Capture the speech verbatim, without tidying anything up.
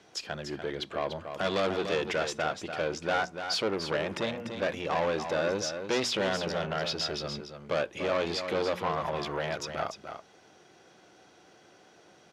It's kind of your biggest problem. I love that they addressed that, because that sort of ranting that he always does, based around his own narcissism, but he always just goes off on all these rants about